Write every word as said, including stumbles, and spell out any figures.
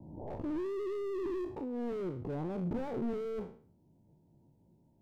Gonna get you.